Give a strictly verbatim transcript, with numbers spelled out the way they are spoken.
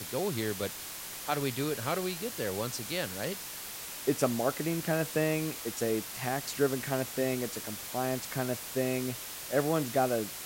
to go here, but how do we do it? How do we get there once again, right? It's a marketing kind of thing. It's a tax-driven kind of thing. It's a compliance kind of thing. Everyone's got to